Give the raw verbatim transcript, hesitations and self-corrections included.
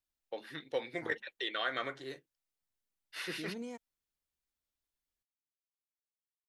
ผมผมเพิ่งไปครับตีน้อยมาเมื่อกี้ จริงไหมเนี่ย